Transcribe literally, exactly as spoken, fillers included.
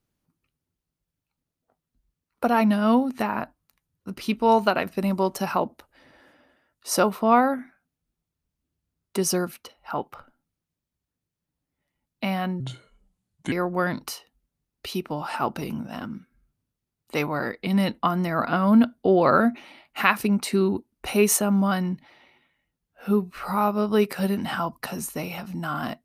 But I know that the people that I've been able to help so far deserved help. And there weren't people helping them. They were in it on their own or having to pay someone who probably couldn't help because they have not